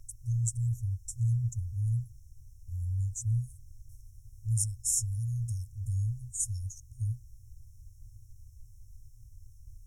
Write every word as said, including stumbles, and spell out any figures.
Thursday from ten to one on YouTube. Visit seattle dot gov slash prep.